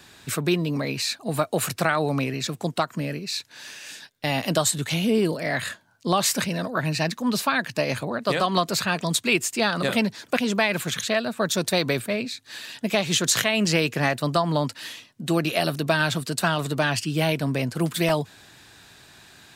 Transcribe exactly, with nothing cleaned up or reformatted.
die verbinding meer is. Of, of vertrouwen meer is, of contact meer is. Uh, en dat is natuurlijk heel erg lastig in een organisatie. Ik kom dat vaker tegen, hoor. Dat ja. Damlat en Schaakland splitst. Ja, dan, ja. Beginnen, dan beginnen ze beide voor zichzelf. Wordt zo twee B V's. Dan krijg je een soort schijnzekerheid. Want Damland, door die elfde baas of de twaalfde baas die jij dan bent, roept wel